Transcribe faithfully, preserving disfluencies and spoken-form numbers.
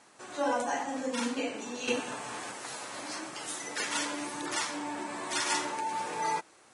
做了百分之零点一。